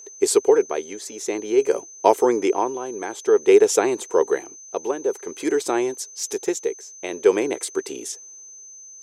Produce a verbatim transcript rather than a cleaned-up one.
is supported by U C San Diego, offering the online Master of Data Science program, a blend of computer science, statistics, and domain expertise.